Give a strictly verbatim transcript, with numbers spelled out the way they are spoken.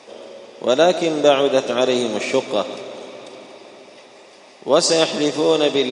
ولكن بعدت عليهم الشقة، وسيحلفون بالله